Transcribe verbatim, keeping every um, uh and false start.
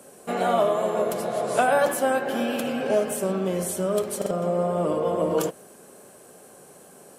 A turkey and some mistletoe.